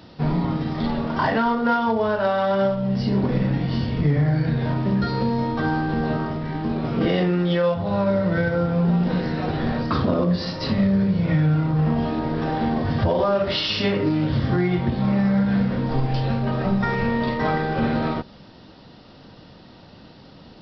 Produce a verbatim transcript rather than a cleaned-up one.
I don't know what arms you wear here in your room, close to you, full of shit and free beer.